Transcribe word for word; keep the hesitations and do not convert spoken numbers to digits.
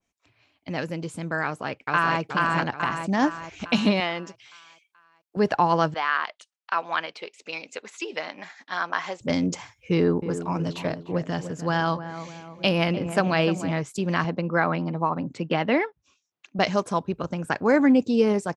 And that was in December. I was like, I, was I like, can't I, sign up fast I, enough. I, I, and I, I, with all of that, I wanted to experience it with Stephen, um, my husband, who was on the trip with us as well. And in some ways, you know, Steve and I have been growing and evolving together, but he'll tell people things like, wherever Nikki is, like,